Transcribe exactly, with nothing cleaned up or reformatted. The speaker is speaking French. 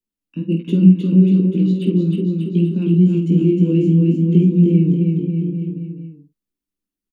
Avec John Tory et Stewart, il part visiter les lois et idéaux.